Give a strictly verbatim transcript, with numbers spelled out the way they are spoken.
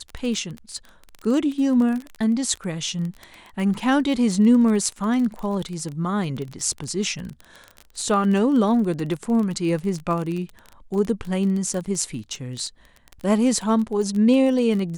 patience, good humour, and discretion, and counted his numerous fine qualities of mind and disposition, saw no longer the deformity of his body or the plainness of his features, that his hump was merely an